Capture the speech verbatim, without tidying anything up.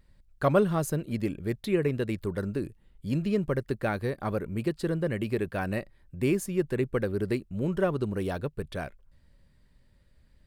கமல்ஹாசன் இதில் வெற்றியடைந்ததைத் தொடர்ந்து, இந்தியன் படத்துக்காக அவர் மிகச்சிறந்த நடிகருக்கான தேசிய திரைப்பட விருதை மூன்றாவது முறையாகப் பெற்றார்.